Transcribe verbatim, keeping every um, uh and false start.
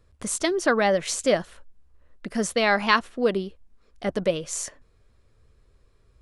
The stems are rather stiff because they are half woody at the base.